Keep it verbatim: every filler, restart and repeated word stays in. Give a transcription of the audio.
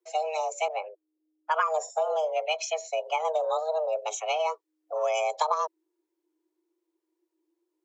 فيلم سيفن. طبعا الفيلم اللي بيكشف الجانب المظلم للبشرية، وطبعا